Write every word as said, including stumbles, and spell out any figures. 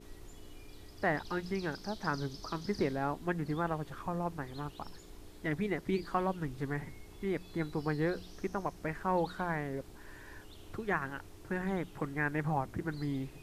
แต่เอาจริงๆอ่ะถ้าถามถึงความพิเศษแล้วมันอยู่ที่ว่าเราจะเข้ารอบไหนมากกว่าอย่างพี่เนี่ยพี่เข้ารอบหนึ่งใช่ไหมพี่แบบเตรียมตัวมาเยอะพี่ต้องแบบไปเข้าค่ายแบบทุกอย่างอ่ะเพื่อให้ผลงานในพอร์ตพี่มันมี